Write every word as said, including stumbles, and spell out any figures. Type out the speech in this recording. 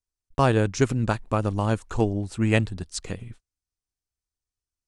Spider, driven back by the live coals, re-entered its cave.